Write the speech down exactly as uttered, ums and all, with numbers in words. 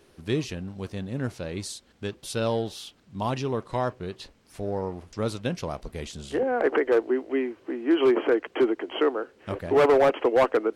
Vision within Interface that sells modular carpet for residential applications. Yeah, I think I, we, we, we usually say to the consumer, okay, whoever wants to walk in the